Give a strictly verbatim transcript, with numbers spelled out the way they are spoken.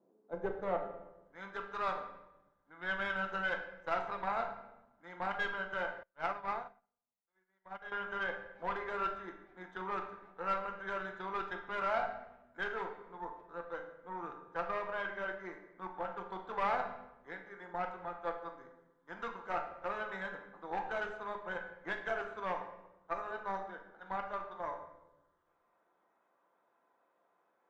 అని చెప్తున్నాను. నేను చెప్తున్నాను, నువ్వేమైనా సరే శాస్త్రమా, నీ మాట ఏమైనా వేదమా, నీ మాట ఏమైనా సరే మోడీ గారు వచ్చి నీ చెవులో, ప్రధానమంత్రి గారు నీ చెవులో చెప్పారా? లేదు. నువ్వు నువ్వు చంద్రబాబు నాయుడు గారికి నువ్వు బంటు తొత్తువా ఏంటి? నీ మాట మాట్లాడుతుంది ఎందుకు? కదలని అంత ఓంకారిస్తున్నావు, ఏంకారిస్తున్నావు, కదలని అని మాట్లాడుతున్నావు.